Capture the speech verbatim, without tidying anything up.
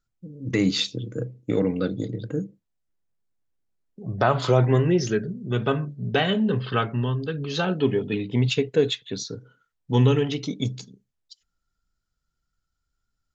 değiştirdi yorumlar gelirdi. Ben fragmanını izledim ve ben beğendim. Fragmanda güzel duruyordu. İlgimi çekti açıkçası. Bundan önceki ilk